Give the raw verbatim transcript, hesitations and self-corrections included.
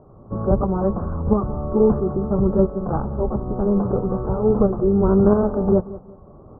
Ya kemarin waktu syuting Samudra Cinta, so pasti kalian juga udah tahu bagaimana kegiatan